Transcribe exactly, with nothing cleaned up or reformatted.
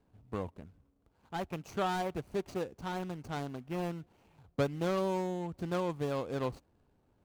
broken. I can try to fix it time and time again, but no, to no avail. It'll